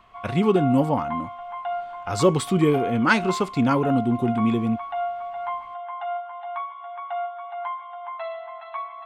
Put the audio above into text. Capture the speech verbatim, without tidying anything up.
Arrivo del nuovo anno. Asobo Studio e Microsoft inaugurano dunque il duemilaventi.